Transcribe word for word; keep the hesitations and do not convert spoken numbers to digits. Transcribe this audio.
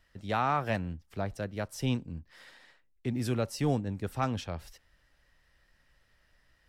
seit Jahren, vielleicht seit Jahrzehnten in Isolation, in Gefangenschaft.